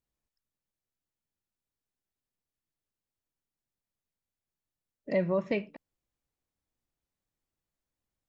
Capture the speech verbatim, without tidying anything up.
É você que